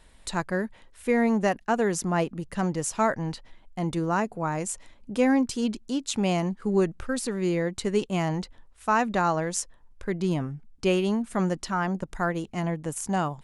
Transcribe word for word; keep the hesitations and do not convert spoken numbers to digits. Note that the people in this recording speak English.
Tucker, fearing that others might become disheartened and do likewise, guaranteed each man who would persevere to the end five dollars per diem, dating from the time the party entered the snow.